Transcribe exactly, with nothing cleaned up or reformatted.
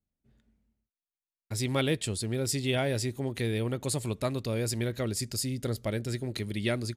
Así mal hecho, se mira C G I, así como que de una cosa flotando todavía, se mira el cablecito así transparente, así como que brillando, así.